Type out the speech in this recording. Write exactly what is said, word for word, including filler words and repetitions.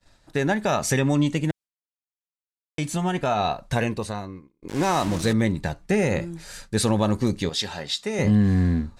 で、何かセレモニー的な、いつの間にかタレントさんがもう前面に立って、うん、でその場の空気を支配して、うん、